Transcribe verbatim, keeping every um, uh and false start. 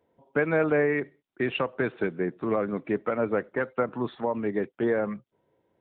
pé en el é és a pé cé dé tulajdonképpen, ezek ketten, plusz van még egy pé em